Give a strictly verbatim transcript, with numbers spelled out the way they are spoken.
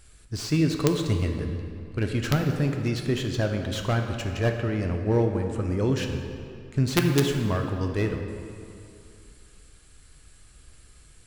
The sea is close to Hindon, but if you try to think of these fish as having described a trajectory in a whirlwind from the ocean, consider this remarkable datum.